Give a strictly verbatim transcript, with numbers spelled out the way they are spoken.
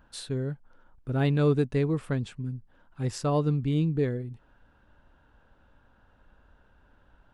sir, but I know that they were Frenchmen. I saw them being buried.